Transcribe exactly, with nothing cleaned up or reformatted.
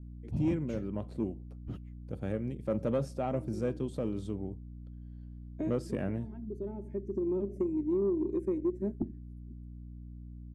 كتير من المطلوب. تفهمني؟ فانت بس تعرف ازاي توصل للزبون بس اتفق يعني. معاك بصراحه في حته الماركتنج دي وايه فايدتها.